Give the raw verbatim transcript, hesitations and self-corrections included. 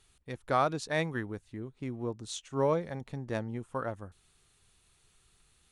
If God is angry with you, he will destroy and condemn you forever.